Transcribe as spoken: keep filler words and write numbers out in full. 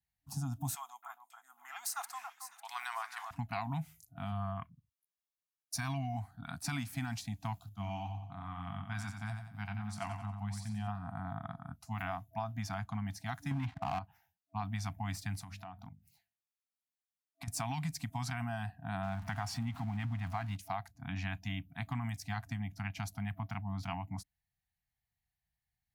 Chce sa posúvať dopredu. Milujú sa v tom? Podľa mňa máte úplnú pravdu. Uh, celú, celý finančný tok do uh, vé zet té, verejného zdravotného poistenia, uh, tvoria platby za ekonomicky aktívnych a platby za poistencov štátu. Keď sa logicky pozrieme, uh, tak asi nikomu nebude vadiť fakt, že tí ekonomicky aktívni, ktorí často nepotrebujú zdravotnú